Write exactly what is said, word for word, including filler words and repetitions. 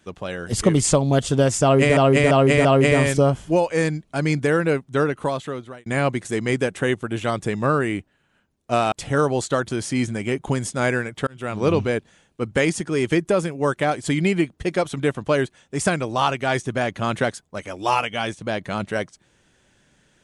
the player. It's going to be so much of that salary, and, salary, and, salary, and, salary, and, stuff. Well, and I mean, they're in a they're at a crossroads right now because they made that trade for DeJounte Murray. Uh, terrible start to the season. They get Quinn Snyder, and it turns around a little mm. bit. But basically, if it doesn't work out, so you need to pick up some different players. They signed a lot of guys to bad contracts, like a lot of guys to bad contracts.